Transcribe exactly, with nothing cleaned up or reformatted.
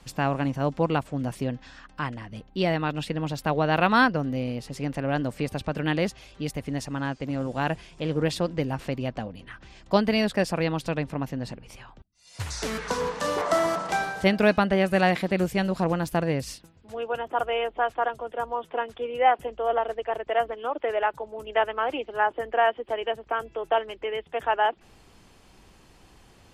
Está organizado por la Fundación ANADE. Y además nos iremos hasta Guadarrama, donde se siguen celebrando fiestas patronales y este fin de semana ha tenido lugar el grueso de la Feria Taurina. Contenidos que desarrollamos tras la información de servicio. Centro de Pantallas de la D G T, Lucía Andújar, buenas tardes. Muy buenas tardes. Hasta ahora encontramos tranquilidad en toda la red de carreteras del norte de la Comunidad de Madrid. Las entradas y salidas están totalmente despejadas